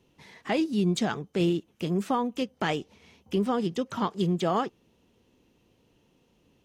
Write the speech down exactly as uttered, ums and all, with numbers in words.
喺現場被警方擊斃。警方亦都確認咗